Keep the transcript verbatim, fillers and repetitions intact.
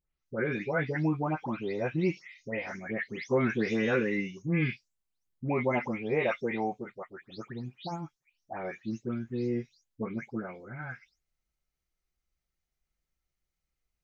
Por eso digo, ella es muy buena consejera, sí, deja María, que consejera, le digo, "Mm, muy buena consejera, pero pues la cuestión lo que no está, a ver si entonces podemos colaborar".